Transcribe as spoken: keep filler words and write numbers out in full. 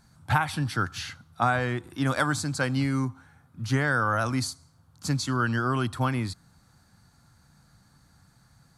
Passion Church. I, you know, ever since I knew Jer, or at least since you were in your early twenties,